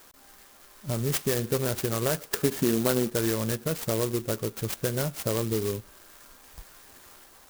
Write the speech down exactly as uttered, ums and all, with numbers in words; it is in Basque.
Amnistia Internazionalak krisi humanitario honetaz zabaldutako txostena zabaldu du.